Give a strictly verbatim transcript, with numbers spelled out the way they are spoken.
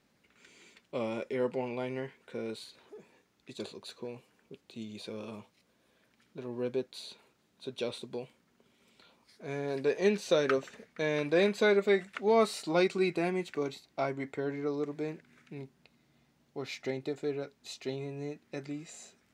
uh, airborne liner because it just looks cool with these uh, little rivets. It's adjustable. And the inside of and the inside of it was slightly damaged, but I repaired it a little bit, or strengthened it, strengthened it at least.